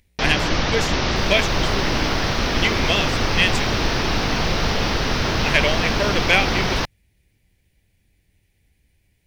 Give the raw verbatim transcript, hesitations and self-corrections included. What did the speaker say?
I have some questions, questions for you. You must answer them. I had only heard about you before.